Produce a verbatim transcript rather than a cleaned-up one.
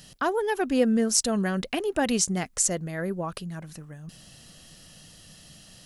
"I will never be a millstone round anybody's neck," said Mary, walking out of the room.